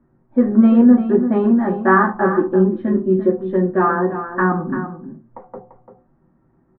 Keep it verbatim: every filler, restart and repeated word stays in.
His name is the same as that of the ancient Egyptian god Amun.